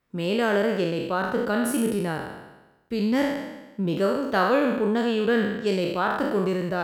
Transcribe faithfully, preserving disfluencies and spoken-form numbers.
மேலாளர் என்னை பார்த்து கண் சிமிட்டினார். பின்னர் மிகவும் தவழும் புன்னகையுடன் என்னை பார்த்துக் கொண்டிருந்தார்.